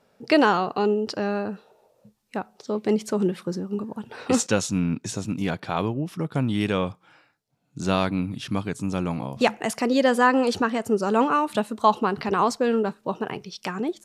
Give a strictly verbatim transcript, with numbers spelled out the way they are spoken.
Genau, und äh, ja, so bin ich zur Hundefriseurin geworden. Ist das ein, ist das ein I H K-Beruf oder kann jeder sagen, ich mache jetzt einen Salon auf? Ja, es kann jeder sagen, ich mache jetzt einen Salon auf. Dafür braucht man keine Ausbildung, dafür braucht man eigentlich gar nichts.